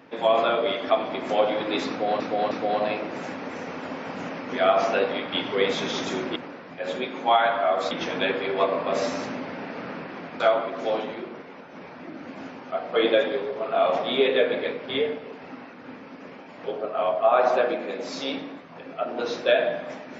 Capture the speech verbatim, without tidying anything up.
Father, we come before you this morning. We ask that you be gracious to me as we quiet our each and every one of us down before you. I pray that you open our ear that we can hear, open our eyes that we can see and understand,